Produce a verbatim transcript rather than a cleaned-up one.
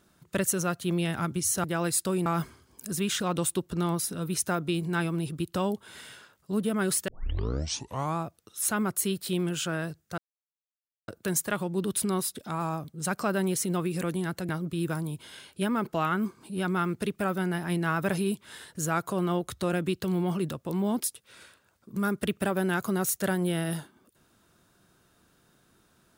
Predsazatím je, aby sa ďalej stojí na zvýšila dostupnosť výstavby nájomných bytov. Ľudia majú strach a sama cítim, že tá, ten strach o budúcnosť a zakladanie si nových rodín a tak na bývaní. Ja mám plán, ja mám pripravené aj návrhy zákonov, ktoré by tomu mohli dopomôcť. Mám pripravené ako na strane